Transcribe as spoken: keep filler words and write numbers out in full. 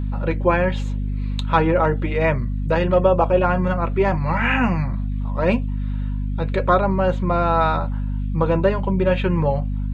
requires higher R P M. Dahil mababa, kailangan mo ng R P M. Okay? At para mas ma maganda yung kombinasyon mo,